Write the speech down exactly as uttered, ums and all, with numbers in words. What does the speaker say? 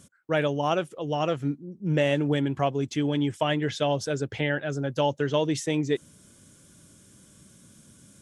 right? A lot of, a lot of men, women probably too, when you find yourselves as a parent, as an adult, there's all these things that